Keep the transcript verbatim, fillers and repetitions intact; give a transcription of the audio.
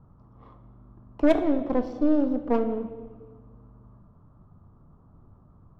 Керлинг Россия, Япония.